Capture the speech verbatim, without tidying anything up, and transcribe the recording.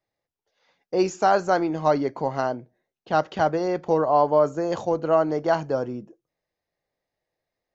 ای سرزمین‌های کهن، کبکبه پرآوازه خود را نگه دارید.